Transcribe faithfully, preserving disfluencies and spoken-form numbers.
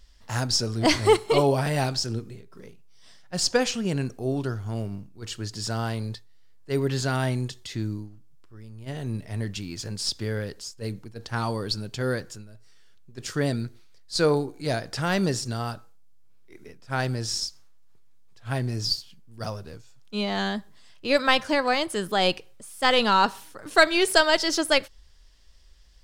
Absolutely. Oh, I absolutely agree. Especially in an older home, which was designed, they were designed to bring in energies and spirits. They with the towers and the turrets and the the trim. So yeah, time is not. Time is, time is relative. Yeah, Your my clairvoyance is like setting off from you so much. It's just like